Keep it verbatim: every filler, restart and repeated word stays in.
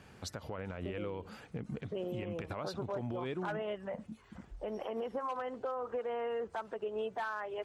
hasta jugar en Aielo sí, sí, y empezabas con Boverum. A ver, en, en ese momento que eres tan pequeñita y